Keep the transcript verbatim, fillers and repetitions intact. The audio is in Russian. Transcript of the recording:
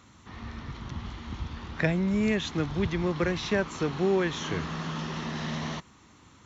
конечно будем обращаться больше